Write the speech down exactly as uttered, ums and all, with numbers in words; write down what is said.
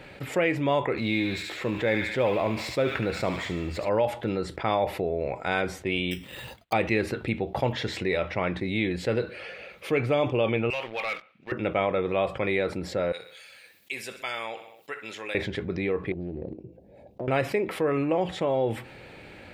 The phrase Margaret used from James Joel, unspoken assumptions, are often as powerful as the ideas that people consciously are trying to use. So that, for example, I mean, a lot of what I've written about over the last twenty years and so is about Britain's relationship with the European Union. And I think for a lot of